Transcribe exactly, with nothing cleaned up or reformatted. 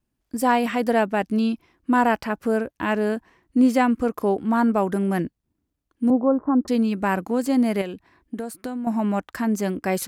जाय हायदराबादनि माराठाफोर आरो निजामफोरखौ मान बाउदोंमोन, मुगल सान्थ्रिनि बारग' जेनेरेल द'स्त महम्मद खानजों गायसनजादोंमोन।